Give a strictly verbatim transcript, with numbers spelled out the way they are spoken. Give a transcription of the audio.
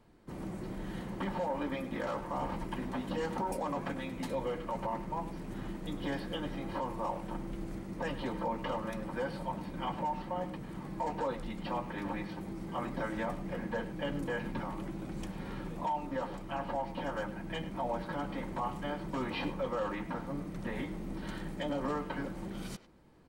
Before leaving the aircraft, please be careful when opening the overhead compartments in case anything falls out. Thank you for traveling with us on this Air Force flight, operated jointly with Alitalia and Delta. On behalf of Air Force K L M and our SkyTeam partners, we wish you a very pleasant day and a very pleasant